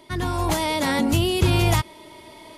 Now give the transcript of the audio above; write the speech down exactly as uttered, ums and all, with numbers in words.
I know when I need